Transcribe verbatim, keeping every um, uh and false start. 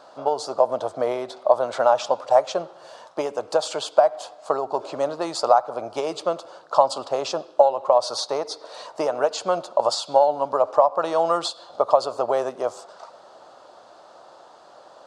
Most the government have made of international protection, be it the disrespect for local communities, the lack of engagement, consultation all across the state, the enrichment of a small number of property owners because of the way that you've